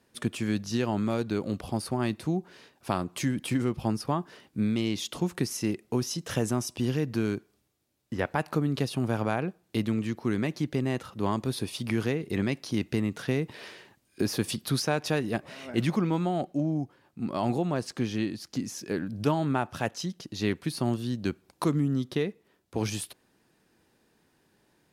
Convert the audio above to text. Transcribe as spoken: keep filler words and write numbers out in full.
ce que tu veux dire en mode on prend soin et tout, enfin tu, tu veux prendre soin, mais je trouve que c'est aussi très inspiré de... Il n'y a pas de communication verbale, et donc du coup le mec qui pénètre doit un peu se figurer, et le mec qui est pénétré se figue, tout ça, tu vois, y a... ouais. Et du coup le moment où, en gros moi ce que j'ai, ce qui, dans ma pratique, j'ai plus envie de communiquer pour juste